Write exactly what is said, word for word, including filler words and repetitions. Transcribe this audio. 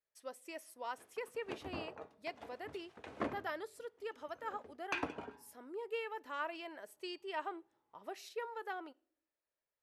स्वस्य स्वास्थ्यस्य विषये यत् वदति तदनुसृत्य भवतः उदरं सम्यगेव धारयन् अस्तीति अहम् अवश्यं वदामि।